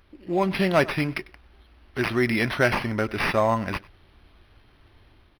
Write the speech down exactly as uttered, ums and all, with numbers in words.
One thing I think is really interesting about this song is